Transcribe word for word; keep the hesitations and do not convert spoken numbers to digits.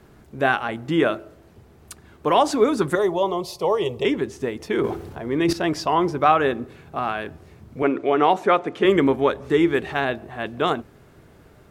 that idea. But also, it was a very well-known story in David's day, too. I mean, they sang songs about it uh, when, when all throughout the kingdom of what David had, had done.